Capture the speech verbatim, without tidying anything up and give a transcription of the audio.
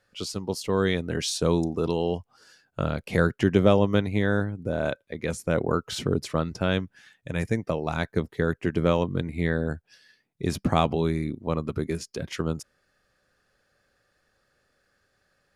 a simple story, and there's so little uh, character development here that I guess that works for its runtime. And I think the lack of character development here is probably one of the biggest detriments.